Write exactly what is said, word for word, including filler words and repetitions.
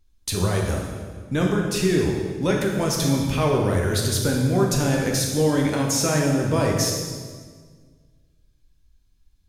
to ride them. Number two, Lectric wants to empower riders to spend more time exploring outside on their bikes